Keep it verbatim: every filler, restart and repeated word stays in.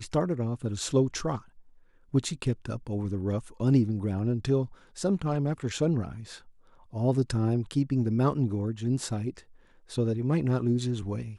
He started off at a slow trot, which he kept up over the rough, uneven ground until some time after sunrise, all the time keeping the mountain gorge in sight so that he might not lose his way.